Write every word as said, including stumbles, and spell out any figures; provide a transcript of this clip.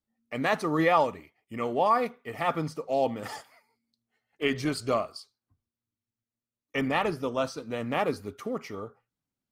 And that's a reality. You know why? It happens to all men. It just does. And that is the lesson, and that is the torture